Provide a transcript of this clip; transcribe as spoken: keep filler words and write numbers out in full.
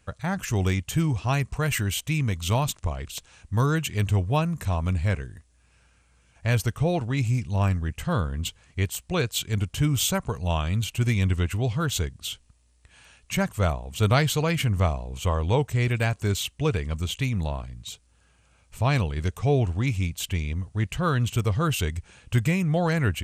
Actually, two high-pressure steam exhaust pipes merge into one common header. As the cold reheat line returns, it splits into two separate lines to the individual Hercigs. Check valves and isolation valves are located at this splitting of the steam lines. Finally, the cold reheat steam returns to the Hersig to gain more energy